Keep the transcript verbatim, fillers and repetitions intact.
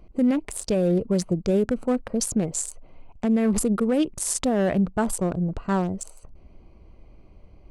The next day was the day before Christmas, and there was a great stir and bustle in the palace.